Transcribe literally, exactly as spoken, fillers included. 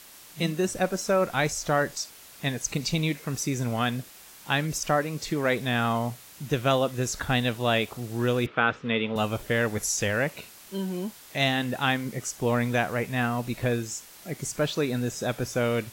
In this episode, I start, and it's continued from season one, I'm starting to right now develop this kind of like really fascinating love affair with Sarek. Mm-hmm. And I'm exploring that right now because, like, especially in this episode,